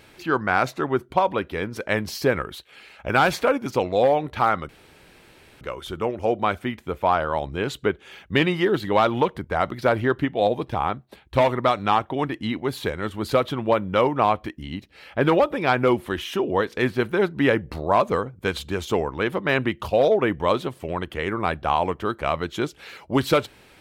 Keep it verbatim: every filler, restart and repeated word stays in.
Your master with publicans and sinners. And I studied this a long time ago, so don't hold my feet to the fire on this. But many years ago, I looked at that because I'd hear people all the time talking about not going to eat with sinners, with such an one know not to eat. And the one thing I know for sure is, is if there be a brother that's disorderly, if a man be called a brother, a fornicator, an idolater, covetous, with such